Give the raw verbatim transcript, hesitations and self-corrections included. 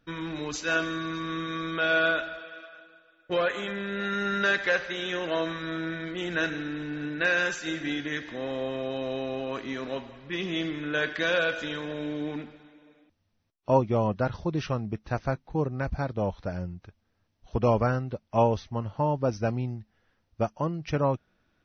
مسمى وإن كثيرا من الناس بلقاء ربهم لکافرون. آیا در خودشان به تفکر نپرداختند؟ خداوند آسمانها و زمین و آنچه را